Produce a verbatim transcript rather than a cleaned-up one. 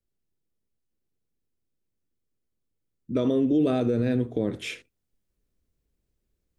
Dá uma angulada, né, no corte.